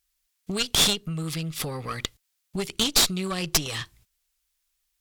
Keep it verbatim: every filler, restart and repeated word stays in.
We keep moving forward with each new idea.